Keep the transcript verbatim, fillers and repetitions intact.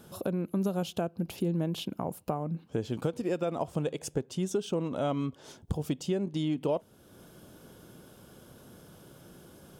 in unserer Stadt mit vielen Menschen aufbauen. Sehr schön. Könntet ihr dann auch von der Expertise schon ähm, profitieren, die dort